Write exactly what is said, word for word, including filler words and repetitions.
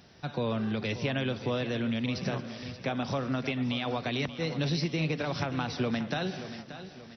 con lo que decían hoy los jugadores del Unionistas, que a lo mejor no tienen ni agua caliente. No sé si tienen que trabajar más lo mental